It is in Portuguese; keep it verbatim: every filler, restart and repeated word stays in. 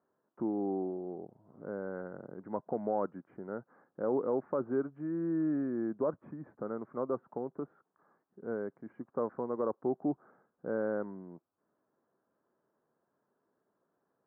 é, de uma commodity, né? É o, é o fazer de, do artista, né? No final das contas, é, que o Chico estava falando agora há pouco, é,